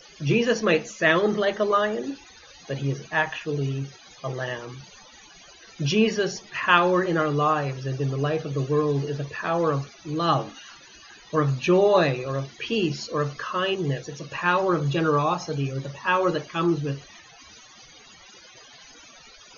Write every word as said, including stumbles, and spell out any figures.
Jesus might sound like a lion, but he is actually a lamb. Jesus' power in our lives and in the life of the world is a power of love, or of joy, or of peace, or of kindness. It's a power of generosity, or the power that comes with